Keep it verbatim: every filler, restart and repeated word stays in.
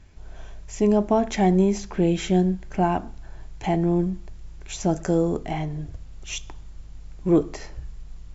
Singapore Chinese Recreation Club Penjuru Circle and Road